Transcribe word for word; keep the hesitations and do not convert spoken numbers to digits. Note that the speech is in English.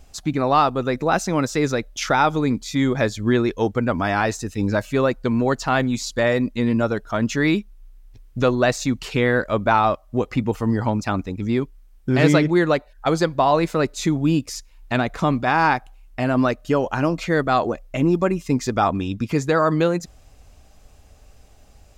speaking a lot, but like the last thing I want to say is like traveling too has really opened up my eyes to things. I feel like the more time you spend in another country, the less you care about what people from your hometown think of you. And it's like weird. Like I was in Bali for like two weeks and I come back and I'm like, yo, I don't care about what anybody thinks about me because there are millions